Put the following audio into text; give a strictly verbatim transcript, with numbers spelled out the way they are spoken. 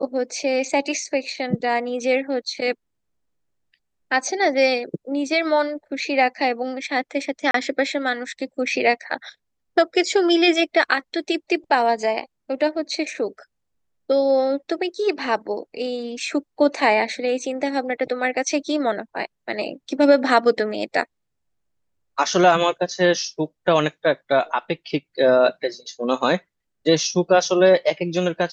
হচ্ছে স্যাটিসফ্যাকশনটা, নিজের হচ্ছে আছে না যে নিজের মন খুশি রাখা এবং সাথে সাথে আশেপাশের মানুষকে খুশি রাখা, সবকিছু মিলে যে একটা আত্মতৃপ্তি পাওয়া যায়, ওটা হচ্ছে সুখ। তো তুমি কি ভাবো, এই সুখ কোথায় আসলে? এই চিন্তা ভাবনাটা তোমার কাছে কি মনে হয়, মানে কিভাবে ভাবো তুমি এটা? আসলে আমার কাছে সুখটা অনেকটা একটা আপেক্ষিক আহ, একটা জিনিস মনে হয়। যে সুখ আসলে এক একজনের কাছে